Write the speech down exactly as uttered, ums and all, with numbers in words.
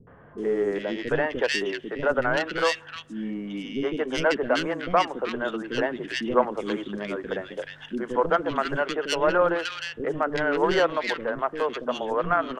Eh, las diferencias se, se tratan adentro y, y hay que entender que también vamos a tener diferencias y vamos a seguir teniendo diferencias. Lo importante es mantener ciertos valores, es mantener el gobierno, porque además todos estamos gobernando,